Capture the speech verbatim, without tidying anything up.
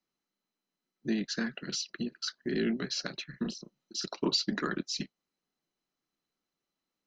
The exact recipe, as created by Satyer himself, is a closely guarded secret.